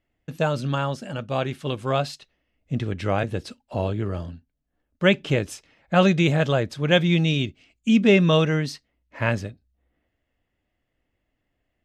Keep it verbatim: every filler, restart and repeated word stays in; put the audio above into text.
A thousand miles and a body full of rust into a drive that's all your own. Brake kits, L E D headlights, whatever you need, eBay Motors has it.